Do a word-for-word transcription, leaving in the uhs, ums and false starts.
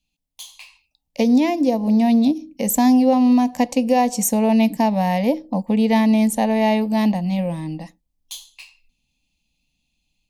Ennyanja Bunyonyi esangibwa mu makkati ga Kisoro ne Kabale okuliraana ensalo ya Uganda ne Rwanda.